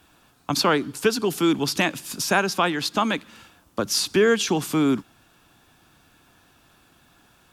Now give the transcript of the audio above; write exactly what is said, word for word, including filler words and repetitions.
I'm sorry, physical food will stand, satisfy your stomach, but spiritual food